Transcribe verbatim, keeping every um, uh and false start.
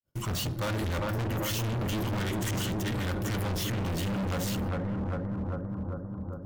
principale est la production d'hydroélectricité et la prévention des inondations.